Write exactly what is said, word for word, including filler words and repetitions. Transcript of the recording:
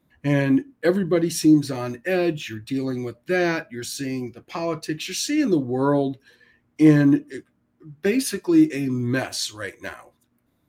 And everybody seems on edge. You're dealing with that. You're seeing the politics. You're seeing the world in basically a mess right now.